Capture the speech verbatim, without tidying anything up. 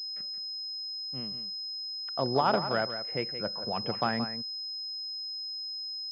A lot of reps take the quantifying